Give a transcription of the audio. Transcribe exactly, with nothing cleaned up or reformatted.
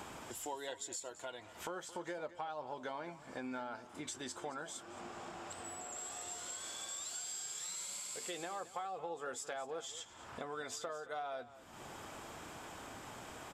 before we actually start cutting. First we'll get a pilot hole going in uh, each of these corners. Okay, now our pilot holes are established, and we're going to start uh,